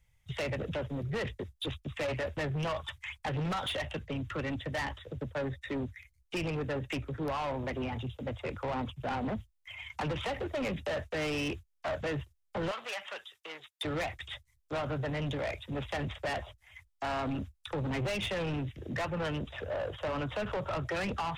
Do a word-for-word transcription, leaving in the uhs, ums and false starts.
to say that it doesn't exist. It's just to say that there's not as much effort being put into that as opposed to dealing with those people who are already anti-Semitic or anti-Zionist. And the second thing is that they, uh, there's a lot of the effort is direct rather than indirect, in the sense that um, organizations, governments, uh, so on and so forth, are going after